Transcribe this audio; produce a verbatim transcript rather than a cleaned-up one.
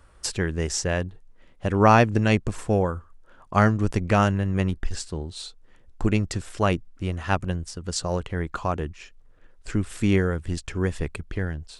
Monster, they said, had arrived the night before, armed with a gun and many pistols, putting to flight the inhabitants of a solitary cottage, through fear of his terrific appearance.